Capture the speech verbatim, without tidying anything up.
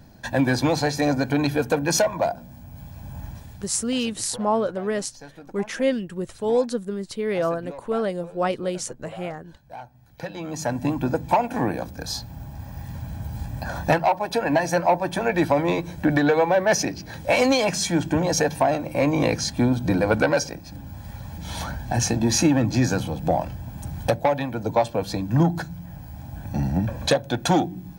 And there's no such thing as the twenty-fifth of December. The sleeves, small at the wrist, were trimmed with folds of the material and a quilling of white lace at the hand. Telling me something to the contrary of this. An opportunity, nice an opportunity for me to deliver my message. Any excuse to me, I said, fine, any excuse, deliver the message. I said, you see, when Jesus was born, according to the Gospel of Saint Luke, mm-hmm. chapter two,